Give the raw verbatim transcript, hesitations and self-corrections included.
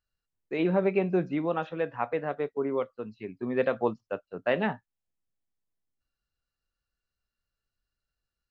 তো এইভাবে কিন্তু জীবন আসলে ধাপে ধাপে পরিবর্তনশীল, তুমি যেটা বলতে চাচ্ছো, তাই না?